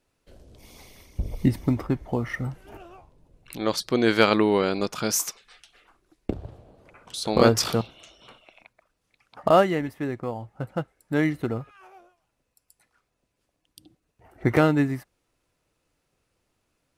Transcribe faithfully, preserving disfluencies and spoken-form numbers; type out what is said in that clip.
Ils spawnent très proches. Leur spawn est vers l'eau, à notre est. cent ouais, mètres. Ah, il y a M S P, d'accord. Il est juste là. Quelqu'un a des